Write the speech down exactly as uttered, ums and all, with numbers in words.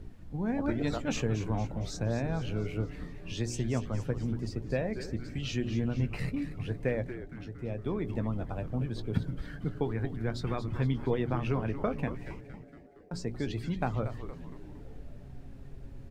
Ouais, bah, bien sûr, je suis allé le voir en concert, je je j'essayais encore une fois d'imiter ses textes et puis je lui ai même écrit quand j'étais quand j'étais ado. Évidemment, il m'a pas répondu parce que le pauvre, il devait recevoir à peu près mille courriers par jour à l'époque. C'est que j'ai fini par, heu